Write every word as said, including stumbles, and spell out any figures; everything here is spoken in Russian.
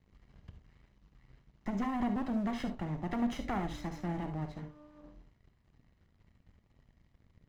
Так делай работу над ошибками, потом отчитаешься о своей работе.